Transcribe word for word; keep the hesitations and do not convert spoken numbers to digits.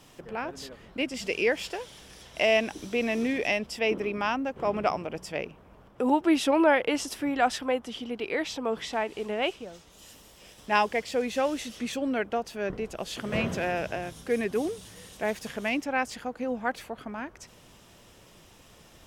de plaats. Dit is de eerste. En binnen nu en twee, drie maanden komen de andere twee. Hoe bijzonder is het voor jullie als gemeente dat jullie de eerste mogen zijn in de regio? Nou, kijk, sowieso is het bijzonder dat we dit als gemeente uh, kunnen doen. Daar heeft de gemeenteraad zich ook heel hard voor gemaakt.